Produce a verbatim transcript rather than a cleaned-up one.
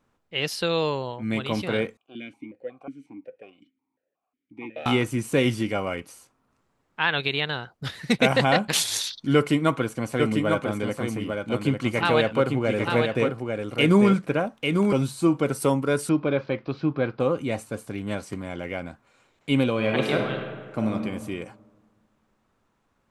Eso, Me buenísima. compré la cincuenta sesenta Ti de Ah, dieciséis gigabytes. ah, no quería nada. Ajá. Lo que, no, pero es que me salió Lo muy que, no, barata pero es donde que me la salió muy conseguí. barata Lo que donde la implica Ah, que conseguí. voy a bueno. Lo poder que jugar el implica Ah, que voy Red a Dead poder jugar el en Red Dead ultra, en un con super sombras, super efectos, super todo, y hasta streamear si me da la gana. Y me lo voy a Ah, qué gozar bueno. como no tienes idea.